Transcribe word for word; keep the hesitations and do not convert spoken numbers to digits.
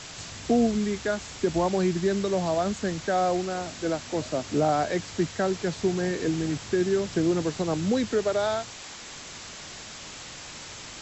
públicas, que podamos ir viendo los avances en cada una de las cosas. La ex fiscal que asume el ministerio se ve una persona muy preparada,